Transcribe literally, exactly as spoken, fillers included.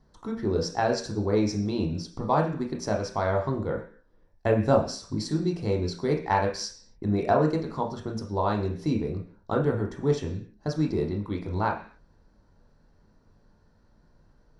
scrupulous as to the ways and means, provided we could satisfy our hunger, and thus we soon became as great adepts in the elegant accomplishments of lying and thieving under her tuition as we did in Greek and Latin.